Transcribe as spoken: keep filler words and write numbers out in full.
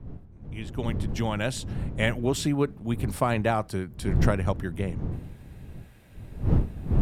is going to join us, and we'll see what we can find out to, to try to help your game.